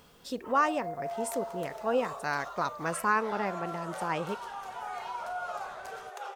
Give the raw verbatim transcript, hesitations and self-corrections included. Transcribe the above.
คิดว่าอย่างน้อยที่สุดเนี่ยก็อยากจะกลับมาสร้างแรงบันดาลใจให้